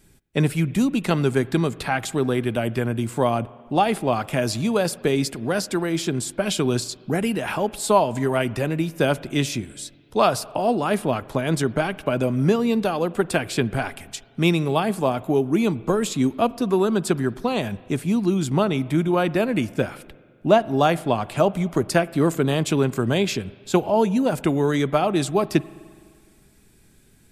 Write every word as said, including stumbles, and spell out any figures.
And if you do become the victim of tax-related identity fraud, LifeLock has U S-based restoration specialists ready to help solve your identity theft issues. Plus, all LifeLock plans are backed by the Million Dollar Protection Package, meaning LifeLock will reimburse you up to the limits of your plan if you lose money due to identity theft. Let LifeLock help you protect your financial information, so all you have to worry about is what to